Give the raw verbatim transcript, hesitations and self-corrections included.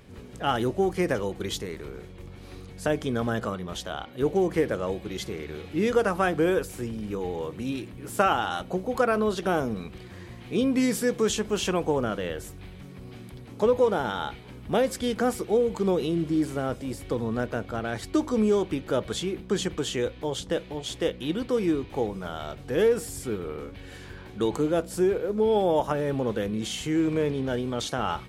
あ、横尾啓太がお送りしている、最近名前変わりました、横尾啓太がお送りしている夕方ファイブ水曜日。さあここからの時間、インディースプッシュプッシュのコーナーです。このコーナー、毎月数多くのインディーズアーティストの中から一組をピックアップし、プッシュプッシュ押して押しているというコーナーです。ろくがつもう早いものでに週目になりました。